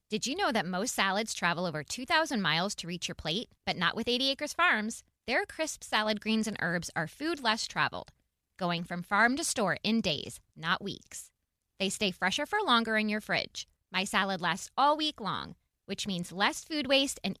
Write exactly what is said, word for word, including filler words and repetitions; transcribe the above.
Did you know that most salads travel over two thousand miles to reach your plate? But not with eighty acres Farms. Their crisp salad greens and herbs are food less traveled, going from farm to store in days, not weeks. They stay fresher for longer in your fridge. My salad lasts all week long, which means less food waste and